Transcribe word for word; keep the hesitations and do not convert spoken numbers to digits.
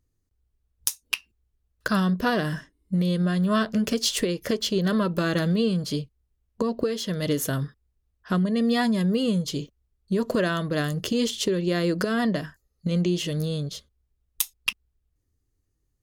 Kampala neemanywa nk'ekicweka ekiine amabaara maingi g'okweshemerezamu hamwe n'emyanya mingi y'okurambura nk'eishukiro rya Uganda n'endiijo nyingi.